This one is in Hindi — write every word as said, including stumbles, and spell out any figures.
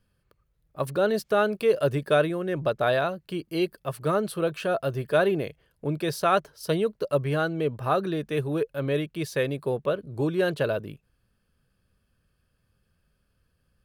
अफ़गानिस्तान के अधिकारियों ने बताया कि एक अफ़गान सुरक्षा अधिकारी ने उनके साथ संयुक्त अभियान में भाग लेते हुए अमेरिकी सैनिकों पर गोलियाँ चला दीं।